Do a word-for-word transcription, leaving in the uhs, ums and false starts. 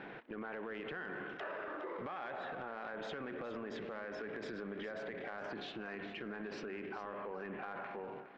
no matter where you turn. But uh, I was certainly pleasantly surprised. Like, this is a majestic passage tonight, tremendously powerful and impactful.